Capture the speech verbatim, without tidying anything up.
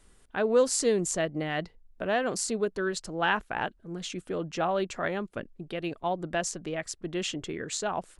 "I will soon," said Ned, "but I don't see what there is to laugh at, unless you feel jolly triumphant in getting all the best of the expedition to yourself."